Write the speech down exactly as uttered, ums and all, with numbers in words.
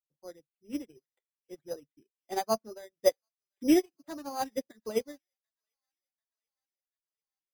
supportive communities is really key. And I've also learned that communities come in a lot of different flavors.